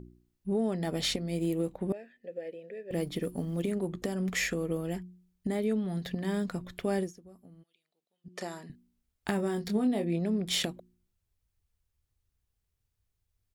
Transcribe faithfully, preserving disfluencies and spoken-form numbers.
Boona bashemereirwe kuba nibarinda ebiragiro omu muringo gutarimu kushoroora nari omuntu nanka kutwarizibwa omu muringo gw'omutaano. Abantu boona biine omugisha